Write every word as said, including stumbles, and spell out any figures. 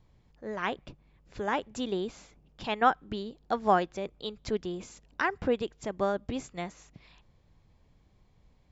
Like flight delays cannot be avoided in today's unpredictable business